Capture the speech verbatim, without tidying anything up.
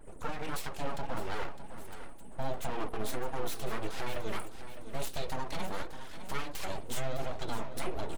小指の先のところの包丁のこのその後の隙間に入るぐらいにしていただければ、大体じゅうろくどぜん後に